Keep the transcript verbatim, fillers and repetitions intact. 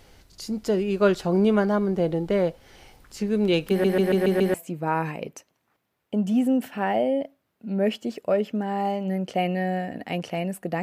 진짜 이걸 정리만 하면 되는데 지금 얘기를 ist die Wahrheit. In diesem Fall möchte ich euch mal eine kleine, ein kleines Gedanken